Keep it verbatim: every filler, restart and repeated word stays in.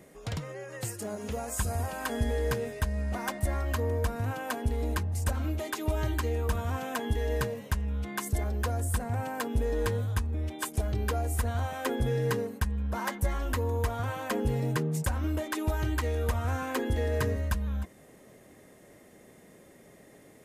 Stand beside me, Batango one. Stand that you one day, one day. Stand beside me, stand beside me, Batango one. Stand that you one day, one day.